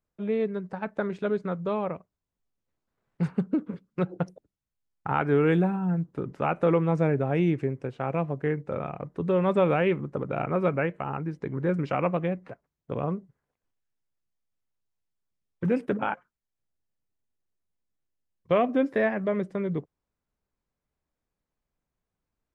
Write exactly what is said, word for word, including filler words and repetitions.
ليه ده انت حتى مش لابس نظارة؟ قعدوا يقولوا لي لا انت، قعدت اقول لهم نظري ضعيف، انت مش عارفك انت، قلت له نظر ضعيف، انت بدأ نظر ضعيف عندي استجماتيزم مش عارفك انت. تمام. فضلت بقى، ففضلت قاعد بقى مستني الدكتور.